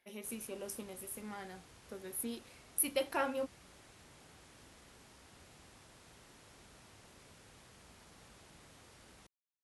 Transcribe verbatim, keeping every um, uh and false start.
ejercicio los fines de semana. Entonces sí, sí te cambio.